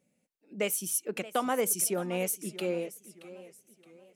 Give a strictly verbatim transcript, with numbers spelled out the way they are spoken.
deci- que toma decisiones y que,